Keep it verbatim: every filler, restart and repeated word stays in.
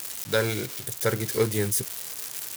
ده التارجت اودينس